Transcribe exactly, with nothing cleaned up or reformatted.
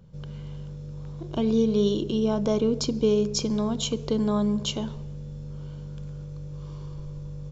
лилии, я дарю тебе эти ночи ты нонче